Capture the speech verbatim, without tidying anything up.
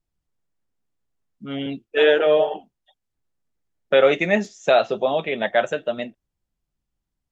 Mm, pero, pero ahí tienes, o sea, supongo que en la cárcel también